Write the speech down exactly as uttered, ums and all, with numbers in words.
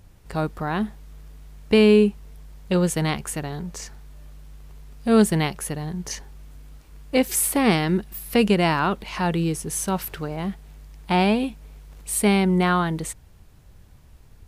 Cobra. B. It was an accident. It was an accident. If Sam figured out how to use the software, A. Sam now understands.